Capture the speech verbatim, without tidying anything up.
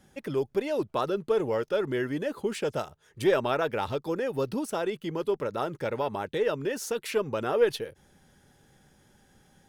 એક લોકપ્રિય ઉત્પાદન પર વળતર મેળવીને ખુશ હતા, જે અમારા ગ્રાહકોને વધુ સારી કિંમતો પ્રદાન કરવા માટે અમને સક્ષમ બનાવે છે.